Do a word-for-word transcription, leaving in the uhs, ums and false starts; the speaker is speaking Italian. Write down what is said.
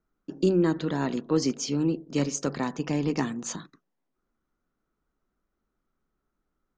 innaturali posizioni di aristocratica eleganza.